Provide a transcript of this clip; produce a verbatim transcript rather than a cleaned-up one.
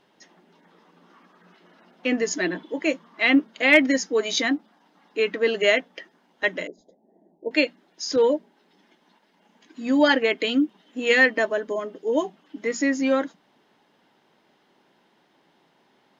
in this manner. Okay, and at this position it will get attached. Okay, so you are getting here double bond O. This is your